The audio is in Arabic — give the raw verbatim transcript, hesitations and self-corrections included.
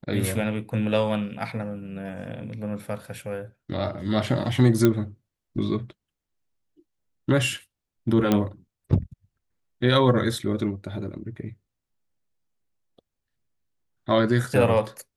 ايوه. بيشوي يعني بيكون ملون احلى من آه، من لون الفرخة شوية. ما ما عشان عشان يجذبها. بالظبط. ماشي. دوري انا بقى. ايه اول رئيس للولايات المتحدة الامريكية؟ اه دي اختيارات. اختيارات.